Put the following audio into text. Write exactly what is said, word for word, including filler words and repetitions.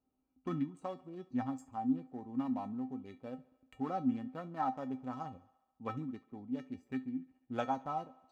तो new south Wales जहां स्थानीय कोरोना मामलों को लेकर थोड़ा नियंत्रण में आता दिख रहा है, वहीं विक्टोरिया की स्थिति लगातार